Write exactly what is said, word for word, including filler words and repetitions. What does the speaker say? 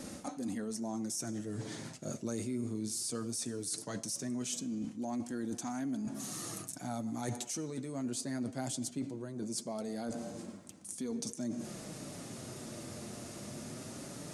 I've been here as long as Senator uh, Leahy, whose service here is quite distinguished in a long period of time, and um, I truly do understand the passions people bring to this body. I feel to think